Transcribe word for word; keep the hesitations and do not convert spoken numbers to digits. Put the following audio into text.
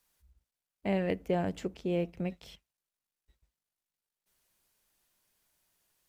Evet ya, çok iyi ekmek.